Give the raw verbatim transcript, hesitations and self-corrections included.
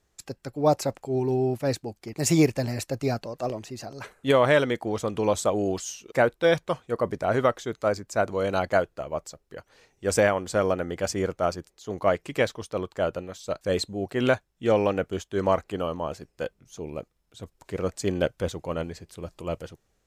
että kun WhatsApp kuuluu Facebookiin, ne siirtelee sitä tietoa talon sisällä. Joo, helmikuussa on tulossa uusi käyttöehto, joka pitää hyväksyä, tai sitten sä et voi enää käyttää WhatsAppia. Ja se on sellainen, mikä siirtää sit sun kaikki keskustelut käytännössä Facebookille, jolloin ne pystyy markkinoimaan sitten sulle. Sä kirjoitat sinne pesukone, niin sitten sulle tulee pesu.